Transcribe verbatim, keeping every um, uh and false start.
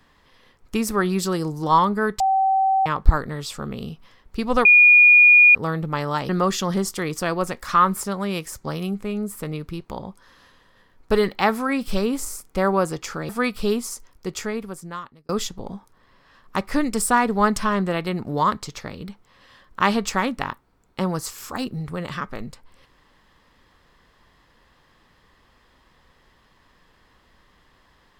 These were usually longer out partners for me. People that learned my life, emotional history, so I wasn't constantly explaining things to new people. But in every case, there was a trade. Every case, the trade was not negotiable. I couldn't decide one time that I didn't want to trade. I had tried that and was frightened when it happened.